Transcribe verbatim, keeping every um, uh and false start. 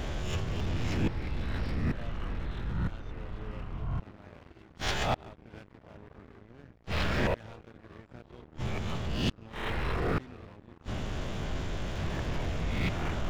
देखा तो